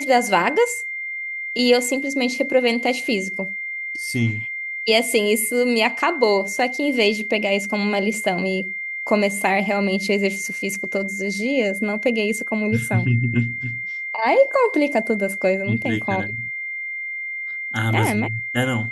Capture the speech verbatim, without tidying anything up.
das vagas e eu simplesmente reprovei no teste físico. Sim. E assim, isso me acabou. Só que em vez de pegar isso como uma lição e começar realmente o exercício físico todos os dias, não peguei isso como lição. Aí complica todas as coisas, não tem Complica, como. né? Ah, mas. É, mas É, não.